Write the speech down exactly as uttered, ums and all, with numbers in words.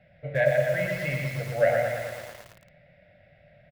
that precedes the breath.